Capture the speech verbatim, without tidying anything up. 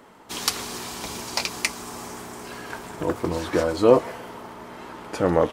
Open those guys up. Turn my